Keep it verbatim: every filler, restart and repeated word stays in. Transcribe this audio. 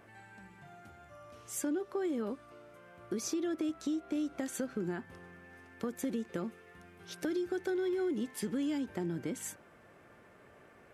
その声を後ろで聞いていた祖父がぽつりと独り言のようにつぶやいたのです。